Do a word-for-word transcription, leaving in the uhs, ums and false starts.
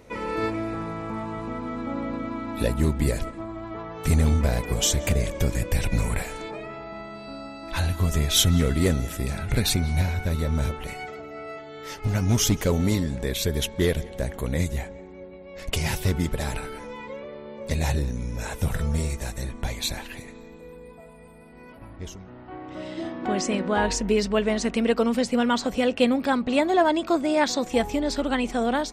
La lluvia tiene un vago secreto de ternura, algo de soñolencia resignada y amable. Una música humilde se despierta con ella, que hace vibrar el alma dormida del paisaje. Es un... Pues sí, Wax Bis vuelve en septiembre con un festival más social que nunca, ampliando el abanico de asociaciones organizadoras